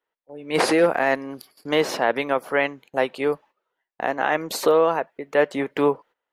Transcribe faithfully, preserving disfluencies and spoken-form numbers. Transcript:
We miss you and miss having a friend like you, and I'm so happy that you too.